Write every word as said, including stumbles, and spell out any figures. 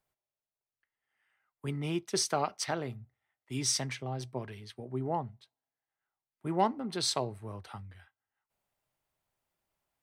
We need to start telling these centralized bodies what we want. We want them to solve world hunger.